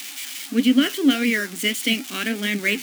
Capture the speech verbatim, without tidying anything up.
Would you love to lower your existing auto loan rates